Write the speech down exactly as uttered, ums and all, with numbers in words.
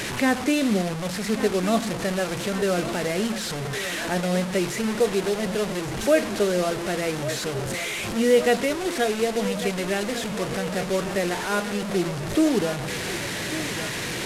Catemo, no sé si te conoce, está en la región de Valparaíso, a noventa y cinco kilómetros del puerto de Valparaíso. Y de Catemo sabíamos en general de su importante aporte a la apicultura.